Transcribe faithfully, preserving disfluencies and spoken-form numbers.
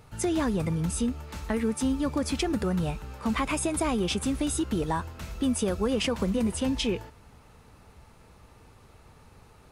最耀眼的明星。而如今又过去这么多年，恐怕他现在也是今非昔比了，并且我也受魂殿的牵制。